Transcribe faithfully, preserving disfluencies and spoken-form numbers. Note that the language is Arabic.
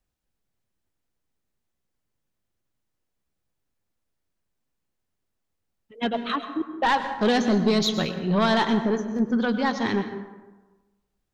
انا بتحسس بقى بطريقه سلبيه شويه، اللي هو لا انت لازم تضرب دي عشان انا